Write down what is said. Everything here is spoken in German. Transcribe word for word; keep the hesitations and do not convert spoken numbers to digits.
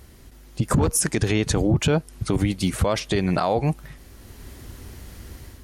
Die kurze gedrehte Rute sowie die vorstehenden Augen